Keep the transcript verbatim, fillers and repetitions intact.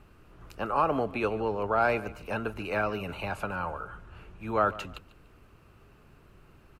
An automobile will arrive at the end of the alley in half an hour. You are to